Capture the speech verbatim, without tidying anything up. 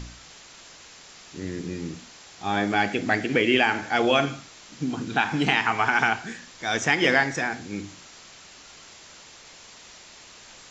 ừ, ừ. Rồi mà bạn chuẩn bị đi làm, à quên mình làm nhà mà. Cờ sáng giờ ăn sao? Ừ.